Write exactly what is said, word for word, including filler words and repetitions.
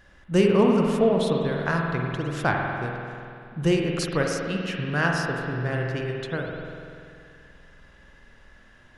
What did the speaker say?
They owe the force of their acting to the fact that they express each mass of humanity in turn.